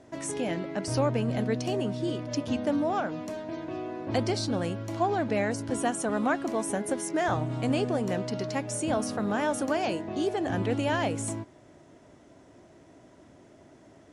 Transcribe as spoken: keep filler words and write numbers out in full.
skin, absorbing and retaining heat to keep them warm. Additionally, polar bears possess a remarkable sense of smell, enabling them to detect seals from miles away, even under the ice.